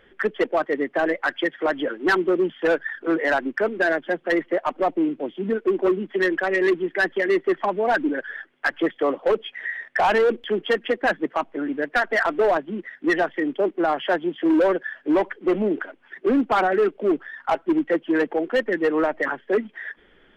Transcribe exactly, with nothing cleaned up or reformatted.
cât se poate de tare acest flagel. Ne-am dorit să îl eradicăm, dar aceasta este aproape imposibil în condițiile în care legislația este favorabilă acestor hoți care sunt cercetați de fapt în libertate, a doua zi deja se întorc la așa zisul lor loc de muncă. În paralel cu activitățile concrete derulate astăzi,